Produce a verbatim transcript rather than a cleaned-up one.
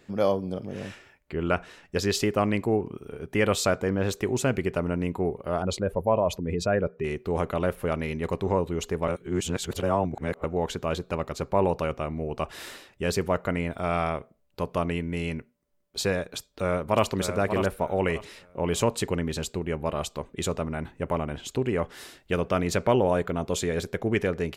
ongelma, joo. Kyllä, ja siis siitä on niinku tiedossa, että ilmeisesti useampikin tämmöinen niinku N S-leffa-varasto, mihin säilyttiin tuohon aikaan leffoja, niin joko tuhoutui justiin vai yhdessä ammukkeen vuoksi, tai sitten vaikka se palo tai jotain muuta. Ja esim. Vaikka niin, ää, tota niin, niin se ää, varasto, missä tämäkin varasto, leffa oli, oli Sotsiko-nimisen studion varasto, iso tämmöinen japanilainen studio, ja tota, niin se palo aikanaan tosiaan, ja sitten kuviteltiinkin,